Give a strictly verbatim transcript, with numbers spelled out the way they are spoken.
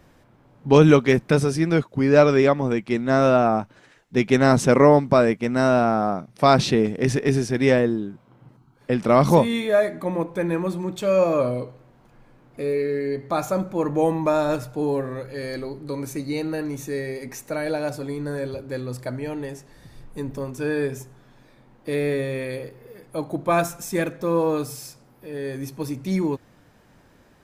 Vos lo que estás haciendo es cuidar, digamos, de que nada, de que nada se rompa, de que nada falle. Ese, ese sería el, el trabajo. Sí, hay- como tenemos mucho, eh, pasan por bombas, por eh, lo- donde se llenan y se extrae la gasolina de, la- de los camiones. Entonces, eh, ocupas ciertos eh, dispositivos